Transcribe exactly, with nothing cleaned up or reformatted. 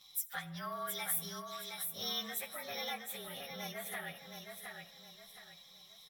español, así, eh, no sé cuál era la que me iba a saber, me iba a saber.